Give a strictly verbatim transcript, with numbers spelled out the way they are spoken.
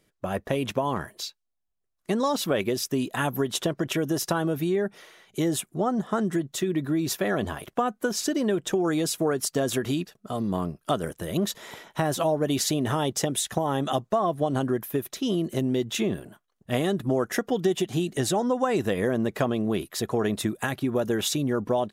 by Paige Barnes. In Las Vegas, the average temperature this time of year is one hundred two degrees Fahrenheit, but the city, notorious for its desert heat, among other things, has already seen high temps climb above one hundred fifteen in mid-June. And more triple-digit heat is on the way there in the coming weeks, according to AccuWeather's senior broadcaster